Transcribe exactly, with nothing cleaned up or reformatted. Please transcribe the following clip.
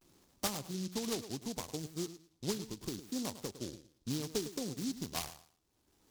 大金周六福珠宝公司为回馈新老客户免费送礼品吧！